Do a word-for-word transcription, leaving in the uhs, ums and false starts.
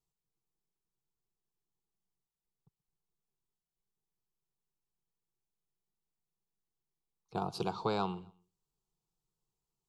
Claro, se la juegan.